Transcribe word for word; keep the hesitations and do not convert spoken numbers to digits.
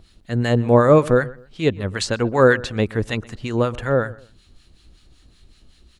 And then, moreover, he had never said a word to make her think that he loved her.